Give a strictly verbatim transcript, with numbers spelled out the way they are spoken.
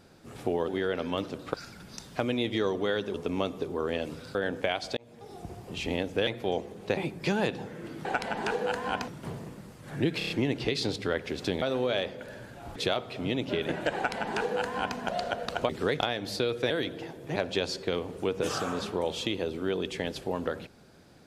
For we are in a month of prayer. How many of you are aware that the month that we're in, prayer and fasting? Raise your hands. Thankful. Dang, good. New communications director is doing it. By the way, good job communicating. Great. I am so thankful to have Jessica with us in this role. She has really transformed our community.